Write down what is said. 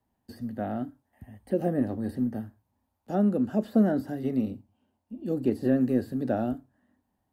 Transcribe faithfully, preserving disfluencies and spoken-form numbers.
있습니다. 첫 화면에 가보겠습니다. 방금 합성한 사진이 여기에 저장되었습니다.